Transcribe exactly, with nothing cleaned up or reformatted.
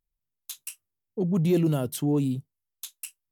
Ogwu dị elu na-atụ oyi.